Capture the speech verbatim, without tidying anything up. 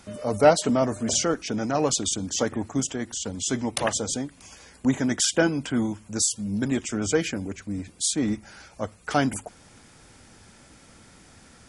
a vast amount of research and analysis in psychoacoustics and signal processing, we can extend to this miniaturization, which we see, a kind of